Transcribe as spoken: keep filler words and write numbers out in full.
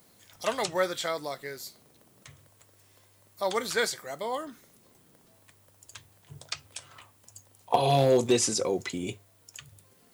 I don't know where the child lock is. Oh, what is this? A grabo arm? Oh, this is O P.